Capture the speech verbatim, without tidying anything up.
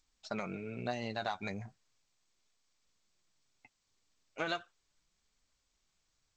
สนุนในระดับหนึ่งครับแล้ว